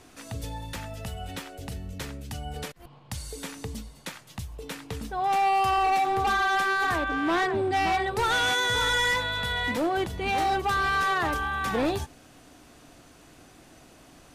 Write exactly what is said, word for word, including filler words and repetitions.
सोमवार, मंगलवार, बुधवार,